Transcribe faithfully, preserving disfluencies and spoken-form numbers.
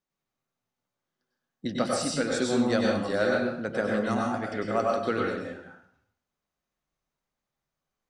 Il participe à la Seconde Guerre mondiale, la terminant avec le grade de colonel.